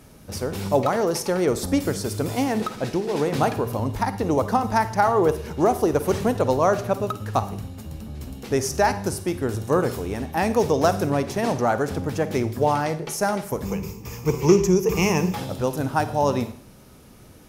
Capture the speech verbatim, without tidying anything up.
A wireless stereo speaker system, and a dual-array microphone packed into a compact tower with roughly the footprint of a large cup of coffee. They stacked the speakers vertically and angled the left and right channel drivers to project a wide sound footprint, with Bluetooth and a built-in high-quality